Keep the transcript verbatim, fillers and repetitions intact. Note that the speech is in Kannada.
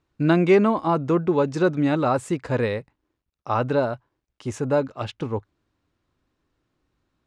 ನಂಗೇನೋ ಆ ದೊಡ್ಡ್ ವಜ್ರದ್ ಮ್ಯಾಲ್ ಆಸಿ ಖರೇ ಆದ್ರ ಕಿಸದಾಗ ಅಷ್ಟ್ ರೊಕ್ಕಾ ಇರ್ಲಿಲ್ಲಾ.